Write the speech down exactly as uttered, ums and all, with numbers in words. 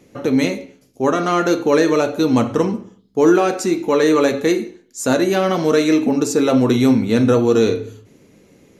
மட்டுமே கொடநாடு கொலை வழக்கு மற்றும் பொள்ளாச்சி கொலை வழக்கை சரியான முறையில் கொண்டு செல்ல முடியும் என்ற ஒரு